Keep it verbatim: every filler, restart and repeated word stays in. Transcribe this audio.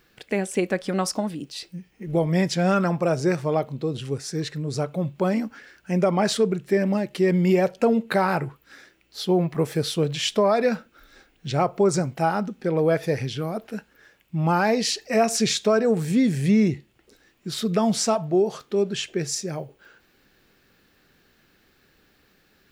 por ter aceito aqui o nosso convite. Igualmente, Ana, é um prazer falar com todos vocês que nos acompanham, ainda mais sobre o tema que me é tão caro. Sou um professor de História, já aposentado pela U F R J, mas essa história eu vivi. Isso dá um sabor todo especial.